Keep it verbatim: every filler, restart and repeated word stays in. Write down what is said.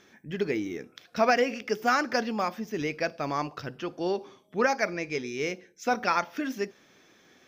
जुट गई है। खबर है कि किसान कर्ज माफी से लेकर तमाम खर्चों को पूरा करने के लिए सरकार फिर से